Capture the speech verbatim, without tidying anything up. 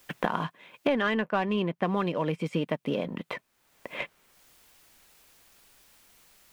En ainakaan niin, että moni olisi siitä tiennyt.